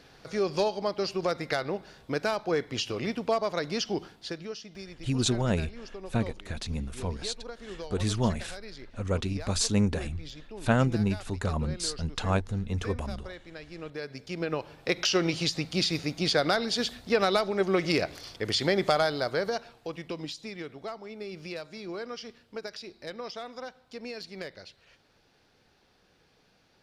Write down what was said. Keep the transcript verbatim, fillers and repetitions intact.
He was away, faggot cutting in the forest, but his wife, a ruddy, bustling dame, found the needful garments and tied them into a bundle. Επισημαίνει παράλληλα βέβαια ότι το μυστήριο του γάμου είναι η διαβίου ένωση μεταξύ ενός άνδρα και μιας γυναίκας.